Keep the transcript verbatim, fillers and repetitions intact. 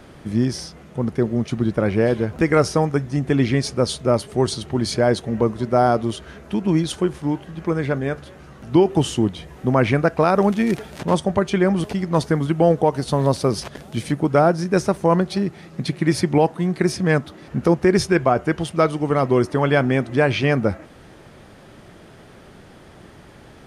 civis, quando tem algum tipo de tragédia. Integração de inteligência das, das forças policiais com o banco de dados, tudo isso foi fruto de planejamento do COSUD, numa agenda clara, onde nós compartilhamos o que nós temos de bom, quais são as nossas dificuldades, e dessa forma a gente, a gente cria esse bloco em crescimento. Então, ter esse debate, ter possibilidade dos governadores, ter um alinhamento de agenda